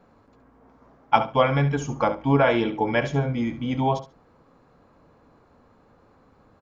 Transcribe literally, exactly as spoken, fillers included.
Actualmente su captura y el comercio de individuos